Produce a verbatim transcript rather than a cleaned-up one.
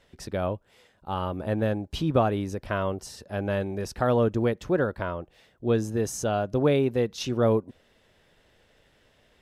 weeks ago. Um, and then Peabody's account, and then this Carlo DeWitt Twitter account was this, uh, the way that she wrote